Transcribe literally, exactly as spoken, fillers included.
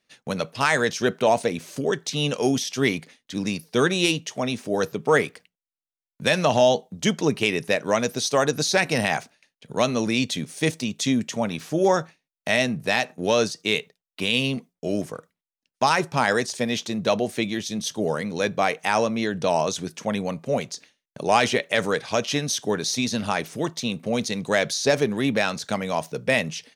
when the Pirates ripped off a fourteen oh streak to lead thirty-eight twenty-four at the break. Then the Hall duplicated that run at the start of the second half to run the lead to fifty-two twenty-four, and that was it. Game over. Five Pirates finished in double figures in scoring, led by Alamir Dawes with twenty-one points. Elijah Everett Hutchins scored a season-high fourteen points and grabbed seven rebounds coming off the bench.